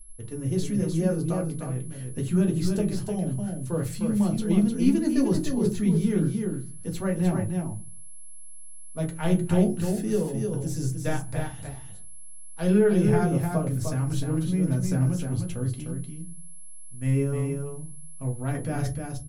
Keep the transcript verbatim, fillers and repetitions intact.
In the history that we have is documented that you had to be stuck at home for a few months, or even even if it was two or three years, it's right now. Right now. Like I don't feel that this is that bad. I literally had a fucking sandwich delivered to me, and that sandwich was turkey, mayo, a ripe ass